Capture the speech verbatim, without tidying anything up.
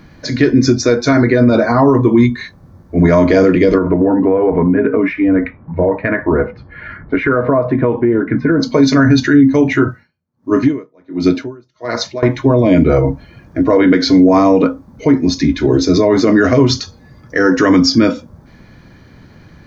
to kittens, it's that time again, that hour of the week when we all gather together over the warm glow of a mid-oceanic volcanic rift to share a frosty cold beer, consider its place in our history and culture, review it like it was a tourist class flight to Orlando, and probably make some wild, pointless detours. As always, I'm your host, Eric Drummond Smith.